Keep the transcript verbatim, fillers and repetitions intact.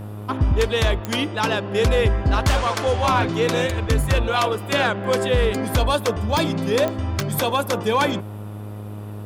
If they agree, now they're bene. Now time I go walk again. If they say no, I will stay approaching. You supposed to do what you did. You supposed to do what you